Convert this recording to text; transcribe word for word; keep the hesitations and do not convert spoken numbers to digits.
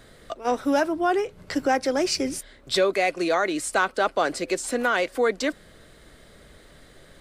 Well, whoever won it, congratulations. Joe Gagliardi stocked up on tickets tonight for a different